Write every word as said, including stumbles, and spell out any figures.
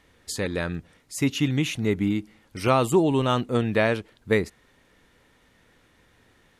sellem, seçilmiş nebi, razı olunan önder ve